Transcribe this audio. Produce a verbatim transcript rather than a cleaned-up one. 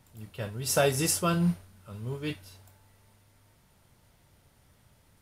You can resize this one and move it.